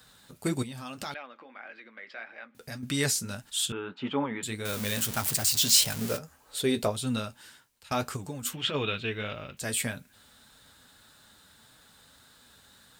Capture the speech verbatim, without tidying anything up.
硅谷银行大量的购买的这个美债和 M B S 呢，是集中于这个美联储大幅加息之前的，所以导致呢，它可供出售的这个债券